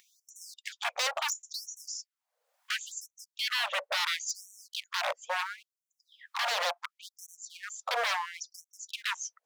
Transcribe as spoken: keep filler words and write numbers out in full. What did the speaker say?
reparación y reparación, como